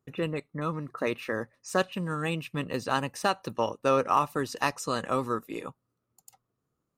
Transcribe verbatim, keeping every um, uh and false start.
In phylogenetic nomenclature, such an arrangement is unacceptable, though it offers excellent overview.